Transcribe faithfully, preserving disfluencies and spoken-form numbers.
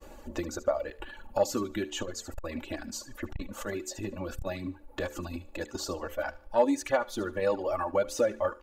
and things about it. Also a good choice for flame cans. If your paint freight's hitting with flame, definitely get the Silver Fat. All these caps are available on our website, art